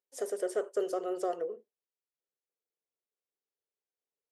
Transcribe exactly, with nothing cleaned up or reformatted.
Sật, sật, sật, sật, giòn, giòn, giòn, giòn, đúng không?